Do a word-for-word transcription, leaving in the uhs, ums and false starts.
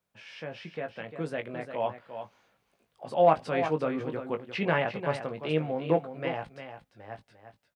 sikertelen közegnek a, az arca is odaül, hogy akkor csináljátok azt, amit én mondok, mert, mert, mert, mert.